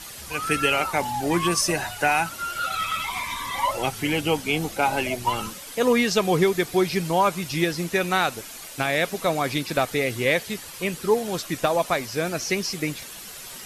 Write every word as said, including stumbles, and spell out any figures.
A Federal acabou de acertar a filha de alguém no carro ali, mano. Heloísa morreu depois de nove dias internada. Na época, um agente da P R F entrou no hospital à paisana sem se identificar.